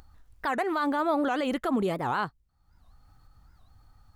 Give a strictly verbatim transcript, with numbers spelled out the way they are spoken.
கடன் வாங்காம உங்களால இருக்க முடியாதா?